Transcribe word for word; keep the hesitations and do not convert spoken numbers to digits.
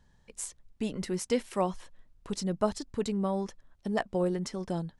It's beaten to a stiff froth, put in a buttered pudding mould and let boil until done.